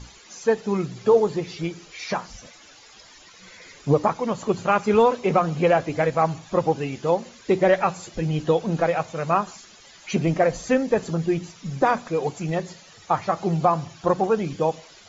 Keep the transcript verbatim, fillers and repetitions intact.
Setul douăzeci și șase. Vă fac cunoscut, fraților, Evanghelia pe care v-am propovăduit-o, pe care ați primit-o, în care ați rămas și prin care sunteți mântuiți dacă o țineți așa cum v-am propovăduit-o